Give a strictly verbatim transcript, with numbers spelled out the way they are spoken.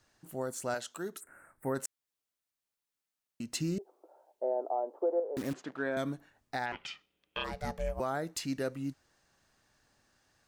forward slash groups forward slash T, and on Twitter and Instagram at I W Y T W.